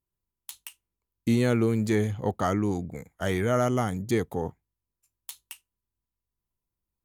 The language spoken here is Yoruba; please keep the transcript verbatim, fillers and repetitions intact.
Iyán ló ń jẹ, ọkà lóògùn, àìrárá là ń jẹ̀kọ.